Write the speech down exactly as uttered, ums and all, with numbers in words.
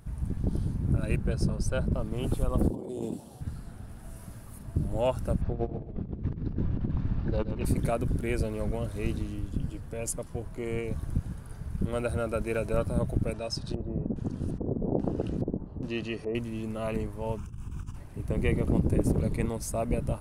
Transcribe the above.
Aí, pessoal, certamente ela foi morta por ter ficado presa em alguma rede de, de, de pesca, porque uma das nadadeiras dela estava com um pedaço de, de, de rede de nalha em volta. Então o que é que acontece? Para quem não sabe, a